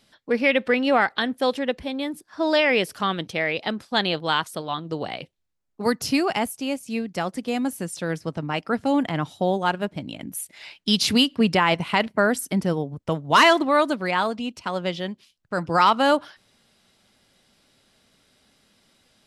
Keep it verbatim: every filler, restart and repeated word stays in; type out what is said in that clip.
We're here to bring you our unfiltered opinions, hilarious commentary, and plenty of laughs along the way. We're two S D S U Delta Gamma sisters with a microphone and a whole lot of opinions. Each week, we dive headfirst into the wild world of reality television from Bravo